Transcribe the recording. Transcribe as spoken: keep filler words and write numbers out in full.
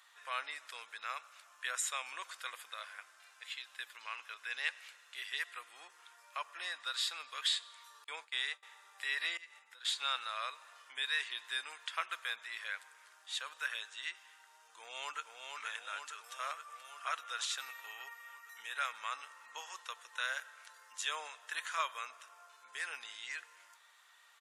पानी तो बिना प्यासा मनुख तड़फदा है। अखीर ते फरमान करते हैं कि हे प्रभु अपने दर्शन बख्श, क्योंकि तेरे दर्शनां नाल मेरे हिरदे नूं ठंड पैंदी है। शब्द है जी गोंड गोंड महला चौथा। हर दर्शन को मेरा मन बहुत तपता है, ज्यों त्रिखावंत बिन नीर